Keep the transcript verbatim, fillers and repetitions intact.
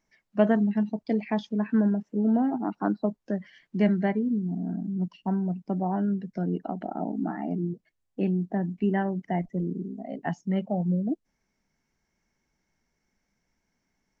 بدل ما هنحط الحشو لحمة مفرومة هنحط جمبري م- متحمر طبعا بطريقة بقى، ومع ال- التتبيلة بتاعت ال- الأسماك عموما.